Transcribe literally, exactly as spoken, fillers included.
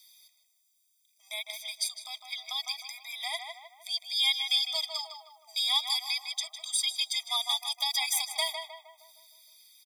Netflix उपर फिल्मां दिखदे बेल्लै वीपीएन नहीं वरतो। नेहा करने विच तुसें गी जुर्माना कीता जाई सकदा है।